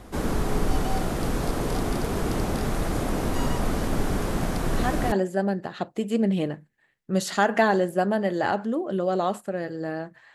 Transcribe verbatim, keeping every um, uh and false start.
هرجع للزمن ده، هبتدي من هنا، مش هرجع للزمن اللي قبله اللي هو العصر ال-